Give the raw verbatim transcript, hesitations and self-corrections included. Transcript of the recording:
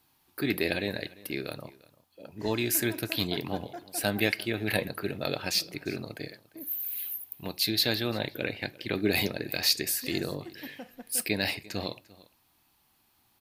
っくり出られないっていう、あの合流するときにもうさんびゃくキロぐらいの車が走ってくるので、もう駐車場内からひゃっキロぐらいまで出してスピードをつけないと